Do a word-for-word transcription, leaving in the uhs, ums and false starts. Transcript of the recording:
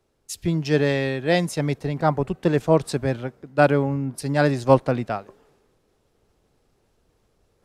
Spingere Renzi a mettere in campo tutte le forze per dare un segnale di svolta all'Italia.